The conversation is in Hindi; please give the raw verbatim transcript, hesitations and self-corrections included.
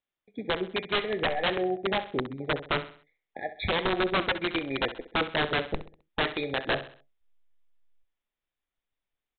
कि गली क्रिकेट में ज्यादा लोगों के साथ खेल नहीं सकते, आप छह लोगों से ऊपर की टीम नहीं रख सकते, थर्टी मतलब